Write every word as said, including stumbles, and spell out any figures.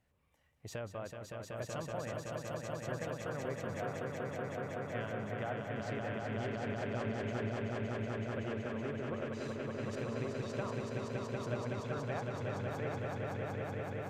He said, but at some point, you're going to turn away from God, and God is going to see that He's going to but He's going to leave the roots, He's going to leave the stump, so that when you turn back,